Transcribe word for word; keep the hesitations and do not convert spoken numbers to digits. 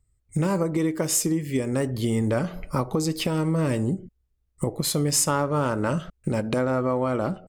Nnaabagereka Sylvia Nagginda akoze kyamaanyi okusomesa abaana naddala abawala